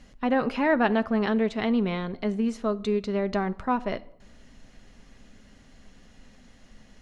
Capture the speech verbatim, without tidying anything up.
I don't care about knuckling under to any man, as these folk do to their darned prophet.